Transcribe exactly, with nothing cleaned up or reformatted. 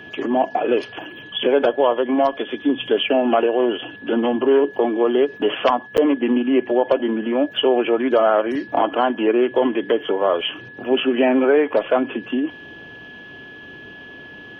actuellement à l'Est. Vous serez d'accord avec moi que c'est une situation malheureuse. De nombreux Congolais, des centaines de milliers, pourquoi pas des millions, sont aujourd'hui dans la rue en train d'errer comme des bêtes sauvages. Vous vous souviendrez qu'à Sun City,